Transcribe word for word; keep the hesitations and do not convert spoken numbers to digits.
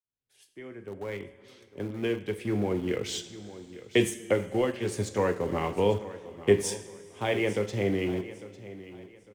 spirited away and lived a few more years. It's a gorgeous historical novel. It's highly entertaining.